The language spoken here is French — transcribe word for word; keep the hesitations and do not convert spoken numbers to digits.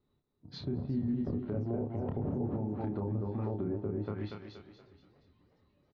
Ceux-ci vivent clairement et profondément dans le monde de l'état d'esprit.